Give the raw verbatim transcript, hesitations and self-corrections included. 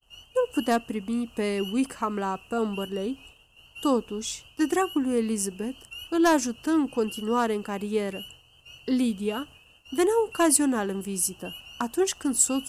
Nu putea primi pe Wickham la Pemberley. Totuși, de dragul lui Elizabeth, îl ajută în continuare în carieră. Lydia venea ocazional în vizită, atunci când soțul